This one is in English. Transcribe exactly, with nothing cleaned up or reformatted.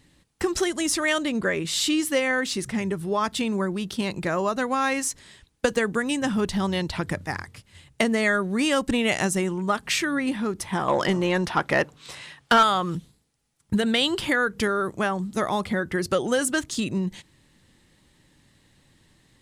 completely surrounding Grace. She's there. She's kind of watching where we can't go otherwise, but they're bringing the Hotel Nantucket back, and they're reopening it as a luxury hotel in Nantucket. Um, the main character, well, they're all characters, but Elizabeth Keaton